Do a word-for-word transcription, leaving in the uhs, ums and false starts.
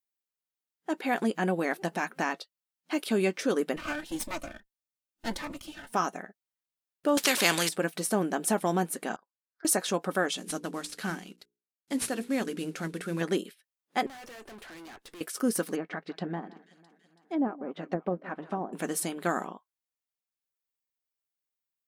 apparently unaware of the fact that had Kyoya truly been Haruhi's mother, and Tamaki her father, both their families would have disowned them several months ago for sexual perversions of the worst kind, instead of merely being torn between relief and neither of them turning out to be exclusively attracted to men, in outrage at their both having fallen for the same girl.